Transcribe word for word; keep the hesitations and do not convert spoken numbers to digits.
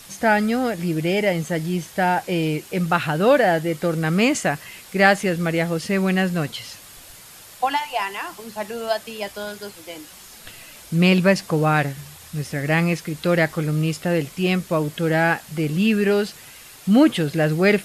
Castaño, librera, ensayista, eh, embajadora de Tornamesa. Gracias, María José, buenas noches. Hola, Diana, un saludo a ti y a todos los oyentes. Melba Escobar, nuestra gran escritora, columnista del Tiempo, autora de libros, muchos, Las huérfanas,